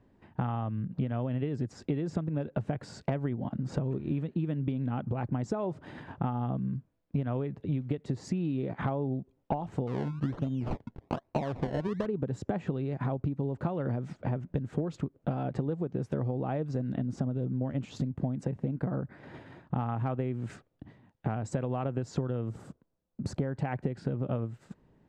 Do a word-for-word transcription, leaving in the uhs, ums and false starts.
Um, you know, and it is, it's, it is something that affects everyone. So even, even being not black myself, um, you know, it, you get to see how awful these things are for everybody, but especially how people of color have, have been forced uh, to live with this their whole lives. And, and some of the more interesting points, I think, are uh, how they've uh, said a lot of this sort of scare tactics of, of